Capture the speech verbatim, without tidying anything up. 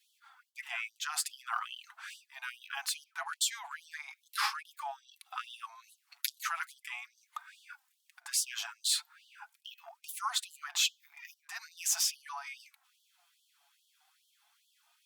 a just on their own, you know. And so there were two really critical, um, critical game decisions. You know, the first of which didn't necessarily